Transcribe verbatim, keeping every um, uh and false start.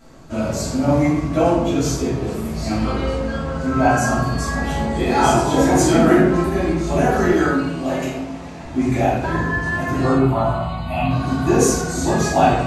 Us. You know, we don't just stick with hamburger. We got something special. Yeah, well, considering whatever you're like, we've got here at the Burger Bar. And this looks like